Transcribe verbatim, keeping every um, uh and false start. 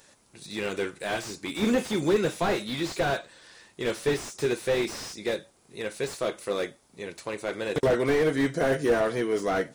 you know, their asses beat. Even if you win the fight, you just got, you know, fist to the face. You got, you know, fist fucked for like, you know, twenty-five minutes. Like when they interviewed Pacquiao, he was like,